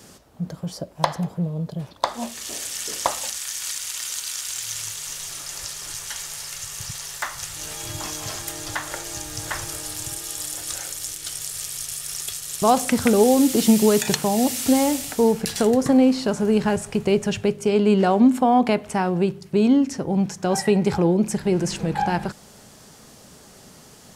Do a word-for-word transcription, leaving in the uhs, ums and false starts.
Und dann kannst du eins nach dem anderen. Ja. Was sich lohnt, ist einen guten Fond zu nehmen, der für die Soßen ist. Also ich, es gibt jetzt so spezielle Lammfond, gibt es auch wild. Und das finde ich lohnt sich, weil das schmeckt einfach.